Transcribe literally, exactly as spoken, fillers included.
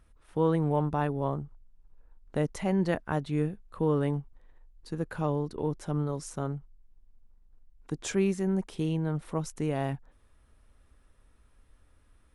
falling one by one, their tender adieu calling to the cold autumnal sun. The trees in the keen and frosty air